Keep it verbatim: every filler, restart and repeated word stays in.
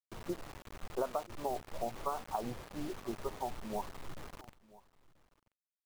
L'abattement prend fin à l'issue de soixante mois.